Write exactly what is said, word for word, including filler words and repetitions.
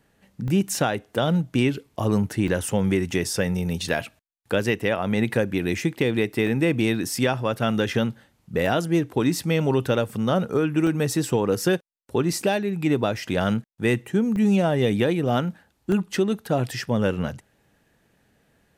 Die Zeit'tan bir alıntıyla son vereceğiz sayın dinleyiciler. Gazete, Amerika Birleşik Devletleri'nde bir siyah vatandaşın beyaz bir polis memuru tarafından öldürülmesi sonrası polislerle ilgili başlayan ve tüm dünyaya yayılan ırkçılık tartışmalarına